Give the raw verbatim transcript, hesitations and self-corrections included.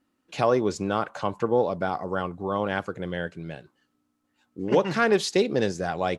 Kelly was not comfortable about around grown African-American men. What kind of statement is that? Like,